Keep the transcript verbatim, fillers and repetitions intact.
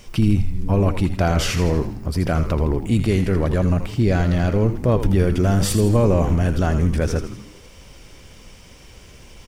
kialakításról, az iránta való igényről, vagy annak hiányáról Pap György Lászlóval, a Medlány ügyvezető